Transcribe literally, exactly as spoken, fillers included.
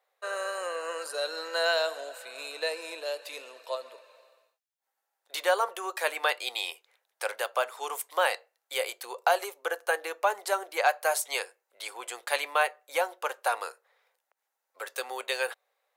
Di dalam dua kalimat ini, terdapat huruf mad, iaitu alif bertanda panjang di atasnya di hujung kalimat yang pertama, bertemu dengan